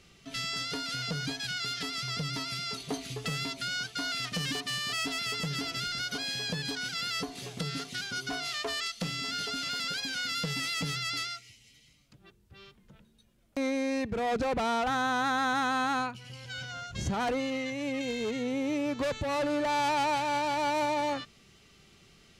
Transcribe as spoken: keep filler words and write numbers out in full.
ब्रजबाला सारी गोपलिला